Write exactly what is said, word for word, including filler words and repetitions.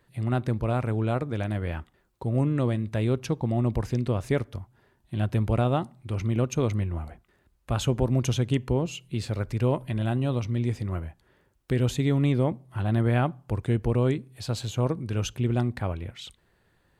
en una temporada regular de la N B A, con un noventa y ocho coma uno por ciento de acierto en la temporada dos mil ocho dos mil nueve. Pasó por muchos equipos y se retiró en el año dos mil diecinueve, pero sigue unido a la N B A porque hoy por hoy es asesor de los Cleveland Cavaliers.